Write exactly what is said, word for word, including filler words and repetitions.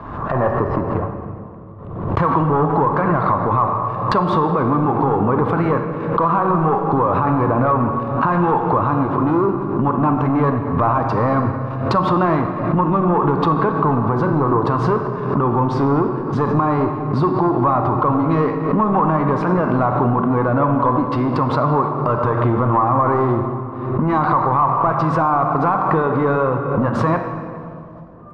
en este sitio. Theo công bố của các nhà khảo cổ học, trong số bảy ngôi mộ cổ mới được phát hiện, có hai ngôi mộ của hai người đàn ông, hai mộ của hai người phụ nữ, một nam thanh niên và hai trẻ em. Trong số này, một ngôi mộ được chôn cất cùng với rất nhiều đồ trang sức, đồ gốm sứ, dệt may, dụng cụ và thủ công mỹ nghệ. Ngôi mộ này được xác nhận là của một người đàn ông có vị trí trong xã hội ở thời kỳ văn hóa Wari. Nhà khảo cổ học Patricia Pazatkergier nhận xét.